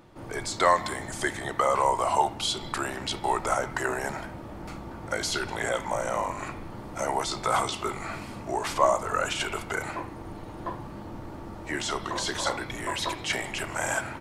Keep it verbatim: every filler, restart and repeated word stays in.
It's daunting thinking about all the hopes and dreams aboard the Hyperion. I certainly have my own. I wasn't the husband or father I should have been. Here's hoping six hundred years can change a man.